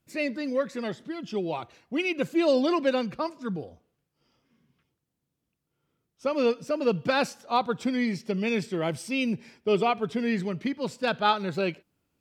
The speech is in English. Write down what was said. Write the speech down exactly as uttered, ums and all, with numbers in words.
Same thing works in our spiritual walk. We need to feel a little bit uncomfortable. Some of the, some of the best opportunities to minister, I've seen those opportunities when people step out and it's like,